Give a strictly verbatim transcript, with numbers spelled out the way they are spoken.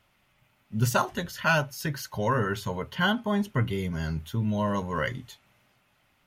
The Celtics had six scorers over ten points per game and two more over eight.